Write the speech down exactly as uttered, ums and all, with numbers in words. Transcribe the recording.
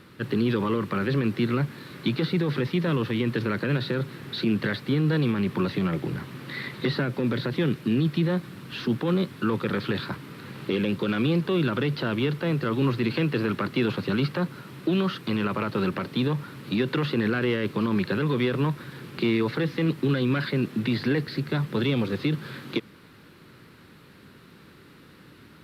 ha tenido valor para desmentirla y que ha sido ofrecida a los oyentes de la cadena SER sin trastienda ni manipulación alguna. Esa conversación nítida supone lo que refleja: el enconamiento y la brecha abierta entre algunos dirigentes del Partido Socialista, unos en el aparato del partido y otros en el área económica del gobierno, que ofrecen una imagen disléxica, podríamos decir, que